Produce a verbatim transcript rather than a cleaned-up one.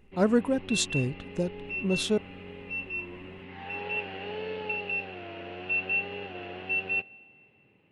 I regret to state that Monsieur